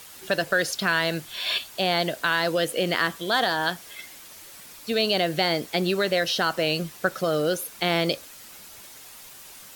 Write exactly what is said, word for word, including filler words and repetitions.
for the first time. And I was in Athleta doing an event, and you were there shopping for clothes. And